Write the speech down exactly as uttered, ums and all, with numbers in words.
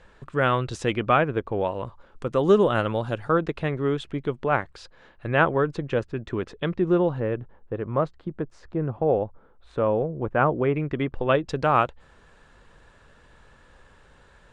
looked round to say goodbye to the koala, but the little animal had heard the kangaroo speak of blacks, and that word suggested to its empty little head that it must keep its skin whole, so, without waiting to be polite to Dot,